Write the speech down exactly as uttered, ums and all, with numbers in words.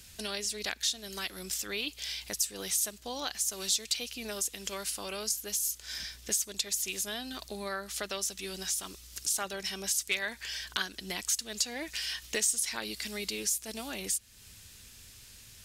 noise reduction in Lightroom three. It's really simple. So as you're taking those indoor photos this this winter season, or for those of you in the sum southern hemisphere um, next winter, this is how you can reduce the noise.